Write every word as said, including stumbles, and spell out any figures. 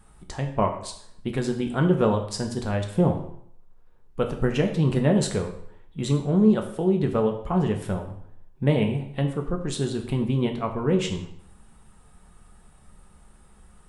type box because of the undeveloped sensitized film. But the projecting kinetoscope, using only a fully developed positive film, may, and for purposes of convenient operation,